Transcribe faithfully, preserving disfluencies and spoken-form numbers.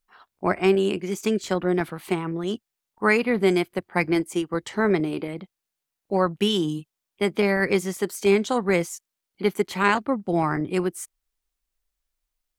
or any existing children of her family greater than if the pregnancy were terminated, or B, that there is a substantial risk that if the child were born, it would